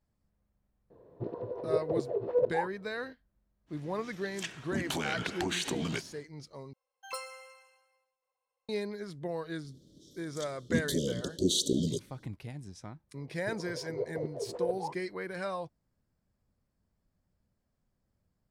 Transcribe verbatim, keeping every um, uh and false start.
uh, was buried there. We've one of the graves graves actually contains Satan's own. Ian is born is is uh, buried there. Fucking Kansas, huh? In Kansas, in in Stoll's Gateway to Hell.